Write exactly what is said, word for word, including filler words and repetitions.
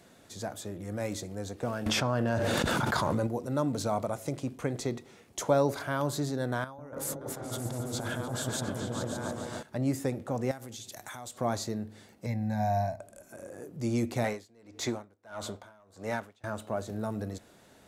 Which is absolutely amazing. There's a guy in China, I can't remember what the numbers are, but I think he printed twelve houses in an hour at four thousand dollars a house or something like that. And you think, God, the average house price in, in uh, uh, the U K is nearly two hundred thousand pounds, and the average house price in London is